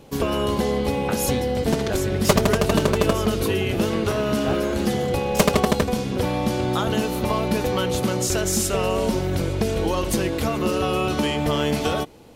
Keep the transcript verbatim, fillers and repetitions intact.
Así, la selección and if market management says so, well, take cover behind the